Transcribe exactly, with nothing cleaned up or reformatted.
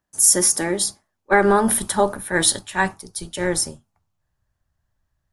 sisters were among photographers attracted to Jersey.